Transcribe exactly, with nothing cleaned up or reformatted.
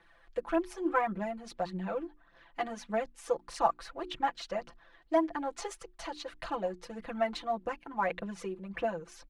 The crimson rambler in his buttonhole, and his red silk socks, which matched it, lent an artistic touch of colour to the conventional black and white of his evening clothes.